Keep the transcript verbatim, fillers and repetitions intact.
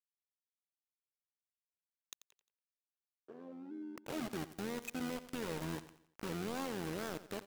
Ejò tí ó súnmọ́ òkè ọ̀run kò ní àwòrán àtẹ́kùn.